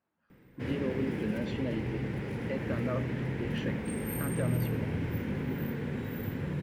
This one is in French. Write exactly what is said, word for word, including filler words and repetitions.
Biélorusse de nationalité, est un arbitre d'échecs international.